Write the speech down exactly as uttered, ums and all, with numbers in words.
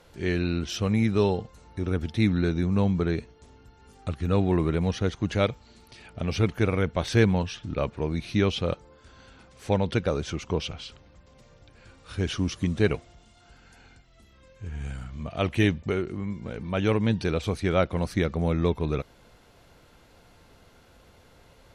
el sonido irrepetible de un hombre al que no volveremos a escuchar, a no ser que repasemos la prodigiosa fonoteca de sus cosas. Jesús Quintero, eh, al que eh, mayormente la sociedad conocía como el loco de la...